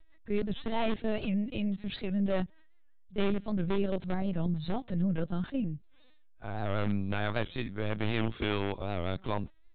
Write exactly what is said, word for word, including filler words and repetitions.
kun je beschrijven in, in verschillende delen van de wereld waar je dan zat en hoe dat dan ging? Uh, nou ja, wij, we hebben heel veel uh, klanten